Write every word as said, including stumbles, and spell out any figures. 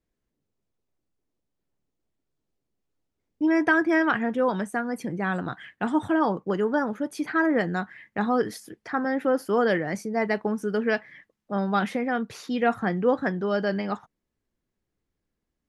因为当天晚上只有我们三个请假了嘛，然后后来我我就问我说其他的人呢？然后是他们说所有的人现在在公司都是，嗯，往身上披着很多很多的那个